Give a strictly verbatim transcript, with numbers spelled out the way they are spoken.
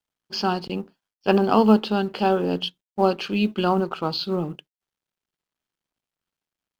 exciting than an overturned carriage or a tree blown across the road.